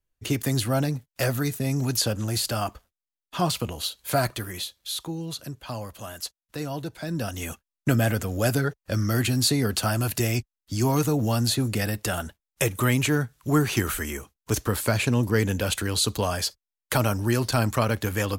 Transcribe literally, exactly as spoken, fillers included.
keep things running, everything would suddenly stop. Hospitals, factories, schools, and power plants, they all depend on you. No matter the weather, emergency, or time of day, you're the ones who get it done. At Grainger, we're here for you with professional-grade industrial supplies. Count on real-time product availability